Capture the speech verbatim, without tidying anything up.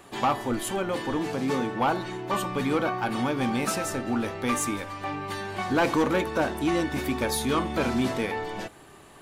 bajo el suelo por un periodo igual o superior a nueve meses según la especie. La correcta identificación permite